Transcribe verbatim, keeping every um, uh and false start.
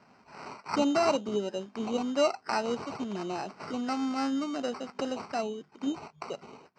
siendo herbívoros, viviendo a veces en manadas, siendo más numerosos que los taurinos.